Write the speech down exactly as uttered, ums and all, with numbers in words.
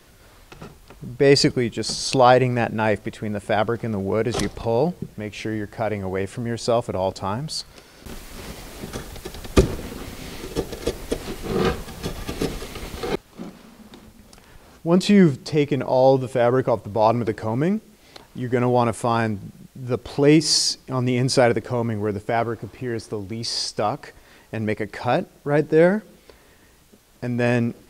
Basically just sliding that knife between the fabric and the wood as you pull. Make sure you're cutting away from yourself at all times. Once you've taken all the fabric off the bottom of the combing, you're going to want to find the place on the inside of the combing where the fabric appears the least stuck and make a cut right there. And then